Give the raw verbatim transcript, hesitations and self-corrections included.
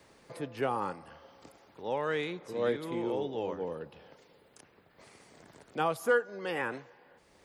To John. Glory to, Glory you, to you, O Lord. Lord. Now a certain man